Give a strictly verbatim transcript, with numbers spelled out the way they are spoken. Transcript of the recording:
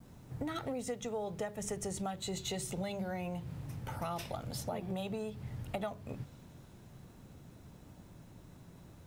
not residual deficits as much as just lingering problems. Like maybe I don't